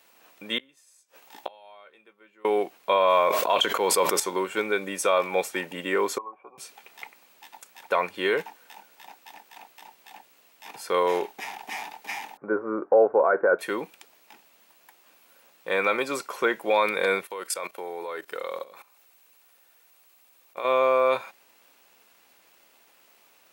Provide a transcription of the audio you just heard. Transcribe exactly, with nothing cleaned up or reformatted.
these are individual uh, articles of the solutions, and these are mostly video solutions down here. So this is all for iPad two. And let me just click one, and for example, like uh, uh